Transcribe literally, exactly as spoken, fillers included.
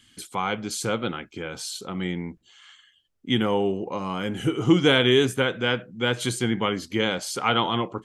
It's five to seven, I guess. I mean, you know, uh, and who, who that is, that that that's just anybody's guess. I don't I don't